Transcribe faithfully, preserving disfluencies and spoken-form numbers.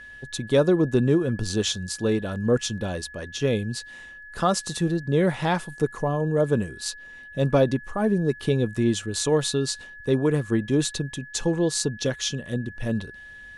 together with the new impositions laid on merchandise by James, constituted near half of the crown revenues, and by depriving the king of these resources, they would have reduced him to total subjection and dependence.